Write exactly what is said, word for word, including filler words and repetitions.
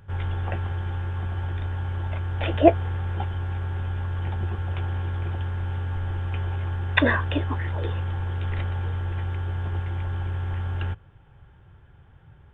Take it. No, get off me.